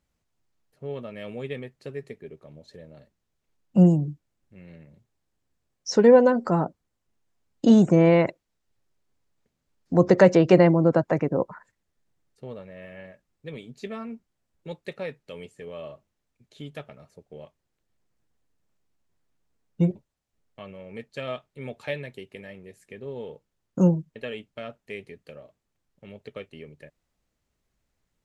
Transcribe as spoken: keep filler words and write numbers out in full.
そうだね、思い出めっちゃ出てくるかもしれない。うん。うん。それはなんか、いいね。持って帰っちゃいけないものだったけど。そうだね。でも一番持って帰ったお店は、聞いたかな、そこは。え、あの、めっちゃ、もう帰んなきゃいけないんですけど、うん。メダルいっぱいあってって言ったら、持って帰っていいよみたい